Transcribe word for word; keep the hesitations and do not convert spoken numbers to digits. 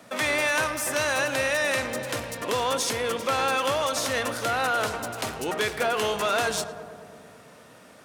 ראש עיר בראש שלך ובקרוב אש